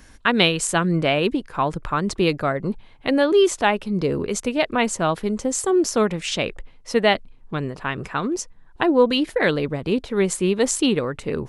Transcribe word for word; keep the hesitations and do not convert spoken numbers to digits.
I may someday be called upon to be a garden, and the least I can do is to get myself into some sort of shape, so that, when the time comes, I will be fairly ready to receive a seed or two.